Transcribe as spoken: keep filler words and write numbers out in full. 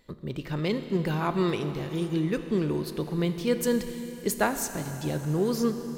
und Medikamentengaben in der Regel lückenlos dokumentiert sind, ist das bei den Diagnosen